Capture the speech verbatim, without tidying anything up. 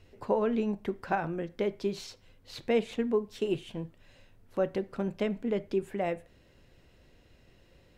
Calling to Carmel, that is special vocation for the contemplative life.